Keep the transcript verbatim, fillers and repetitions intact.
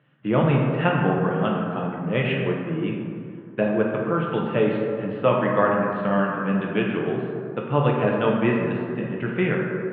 The only tenable ground of condemnation would be that with the personal taste and self-regarding concern of individuals, the public has no business to interfere.